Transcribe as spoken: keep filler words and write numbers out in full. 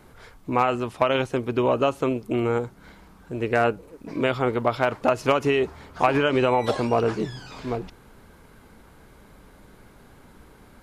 من از فارغ هستم به دوازده هستم دیگه میخوام که بخیر تحصیلات عالی را میدم بتم بعد از این.